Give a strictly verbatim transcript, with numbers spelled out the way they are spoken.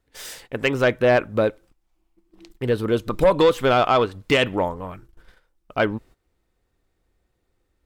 and things like that. But it is what it is. But Paul Goldschmidt, I, I was dead wrong on. I